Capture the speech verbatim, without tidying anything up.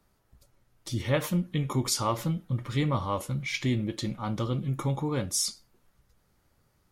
Die Häfen in Cuxhaven und Bremerhaven stehen mit den anderen in Konkurrenz.